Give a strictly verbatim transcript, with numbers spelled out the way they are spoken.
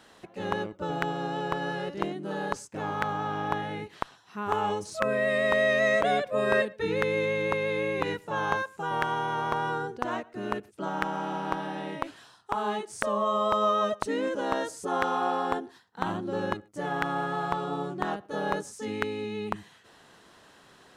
like a bird in the sky. How sweet it would be if I found I could fly. I'd soar to the sun and look down at the sea.